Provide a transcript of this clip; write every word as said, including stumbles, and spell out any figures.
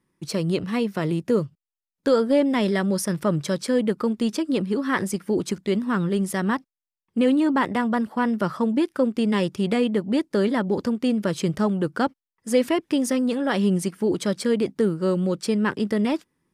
trải nghiệm hay và lý tưởng. Tựa game này là một sản phẩm trò chơi được công ty trách nhiệm hữu hạn dịch vụ trực tuyến Hoàng Linh ra mắt. Nếu như bạn đang băn khoăn và không biết công ty này thì đây được biết tới là Bộ Thông tin và Truyền thông được cấp giấy phép kinh doanh những loại hình dịch vụ trò chơi điện tử G một trên mạng Internet.